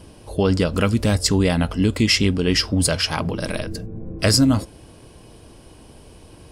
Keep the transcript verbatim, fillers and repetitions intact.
Holdja gravitációjának lökéséből és húzásából ered. Ezen a